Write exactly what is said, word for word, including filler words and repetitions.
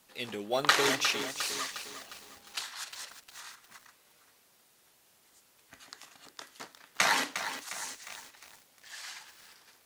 into one-third sheets.